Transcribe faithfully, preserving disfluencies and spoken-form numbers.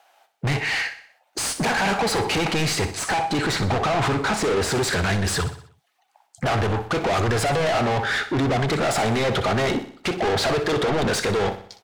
ね。だからこそ経験して使っていくしか、五感をフル活用でするしかないんですよ。なので僕結構アグデザで、あの、売り場見てくださいねとかね、結構喋ってると思うんですけど、